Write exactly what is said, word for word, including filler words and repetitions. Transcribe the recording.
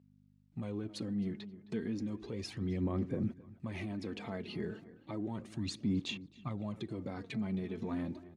My lips are mute. There is no place for me among them. My hands are tied here. I want free speech. I want to go back to my native land.